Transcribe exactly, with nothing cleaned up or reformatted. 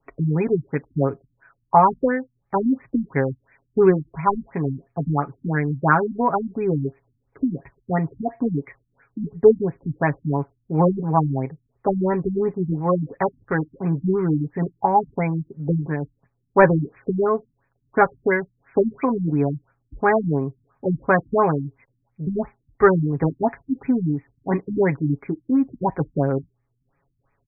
and leadership coach, author, and speaker who is passionate about sharing valuable ideas, tips, and techniques with business professionals worldwide, and these are the world's experts and gurus in all things business, whether it's sales, structure, social media, planning, or plateauing. Guests bring their expertise and energy to each episode.